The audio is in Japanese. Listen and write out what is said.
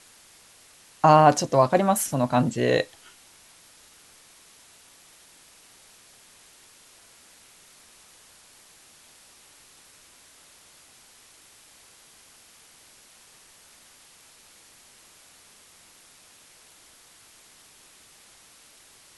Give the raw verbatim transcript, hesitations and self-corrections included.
ああ、ちょっとわかります、その感じ。